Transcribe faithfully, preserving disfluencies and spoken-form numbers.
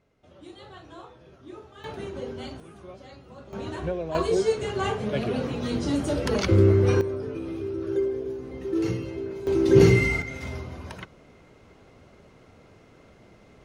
You never know. You might be the next jackpot winner. I wish you good luck in everything you choose to play.